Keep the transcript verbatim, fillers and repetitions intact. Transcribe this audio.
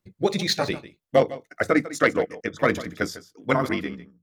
What did you study? Well, I studied straight law. It was quite interesting because when I was reading